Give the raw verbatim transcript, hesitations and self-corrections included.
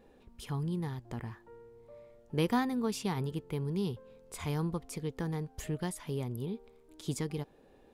병이 나았더라. 내가 하는 것이 아니기 때문에 자연 법칙을 떠난 불가사의한 일, 기적이라